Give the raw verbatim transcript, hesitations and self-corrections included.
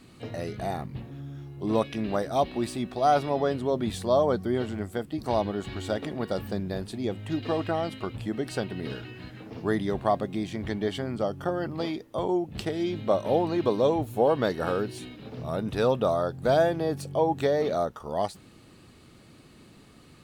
A M Looking way up, we see plasma winds will be slow at three hundred fifty kilometers per second with a thin density of two protons per cubic centimeter. Radio propagation conditions are currently okay, but only below four megahertz until dark. Then it's okay across